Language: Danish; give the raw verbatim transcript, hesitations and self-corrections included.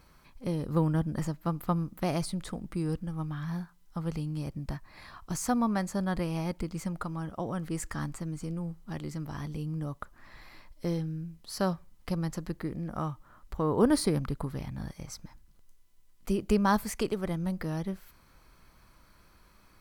øh, vågner den, altså hvor, hvor, hvad er symptombyrden, og hvor meget, og hvor længe er den der. Og så må man så, når det er, at det ligesom kommer over en vis grænse, man siger, nu har det ligesom varet længe nok, øh, så kan man så begynde at prøve at undersøge, om det kunne være noget astma. Det, det er meget forskelligt, hvordan man gør det.